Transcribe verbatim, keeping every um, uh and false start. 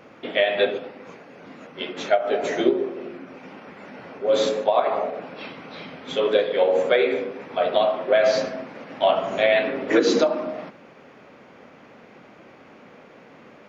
He ended in chapter two, verse five, so that your faith might not rest on man's wisdom,